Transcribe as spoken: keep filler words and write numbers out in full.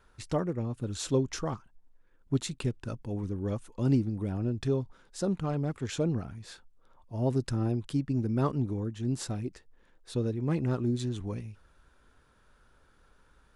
He started off at a slow trot, which he kept up over the rough, uneven ground until some time after sunrise, all the time keeping the mountain gorge in sight so that he might not lose his way.